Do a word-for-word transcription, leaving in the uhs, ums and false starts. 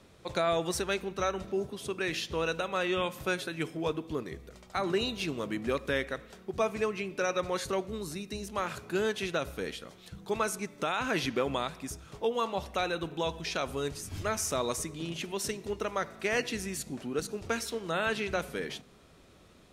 No local, você vai encontrar um pouco sobre a história da maior festa de rua do planeta. Além de uma biblioteca, o pavilhão de entrada mostra alguns itens marcantes da festa, como as guitarras de Bel Marques ou uma mortalha do bloco Chavantes. Na sala seguinte, você encontra maquetes e esculturas com personagens da festa.